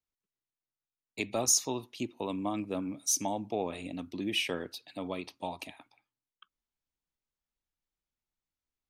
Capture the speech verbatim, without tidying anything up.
A bus full of people, among them a small boy in a blue shirt and a white ballcap.